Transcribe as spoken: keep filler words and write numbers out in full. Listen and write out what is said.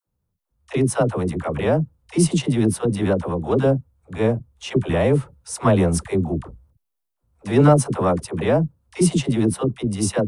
тридцатого декабря тысяча девятьсот девятого года, Г. Чепляев, Смоленской губ. двенадцатого октября тысяча девятьсот пятьдесят